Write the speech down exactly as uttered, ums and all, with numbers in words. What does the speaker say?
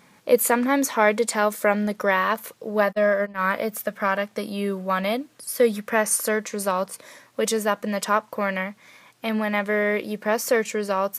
It's sometimes hard to tell from the graph whether or not it's the product that you wanted, so you press search results, which is up in the top corner, and whenever you press search results,